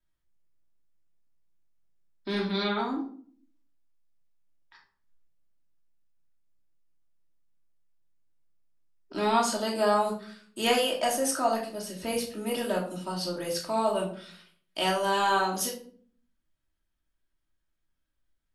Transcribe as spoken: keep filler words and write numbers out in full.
Uhum. Nossa, legal. E aí, essa escola que você fez, primeiro, Léo, como falo sobre a escola, ela, você